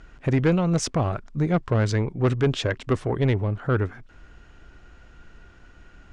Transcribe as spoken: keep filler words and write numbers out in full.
Had he been on the spot, the uprising would have been checked before anyone heard of it.